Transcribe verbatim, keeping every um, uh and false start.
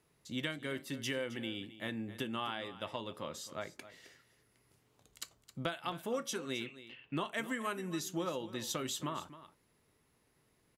You don't go to Germany and deny the Holocaust. Like, but unfortunately, not everyone in this world is so smart.